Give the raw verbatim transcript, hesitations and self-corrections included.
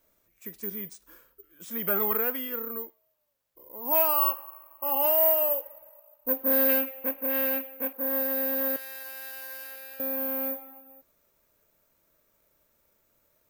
Čik chci říct, slíbenou revírnu. Ho, ho.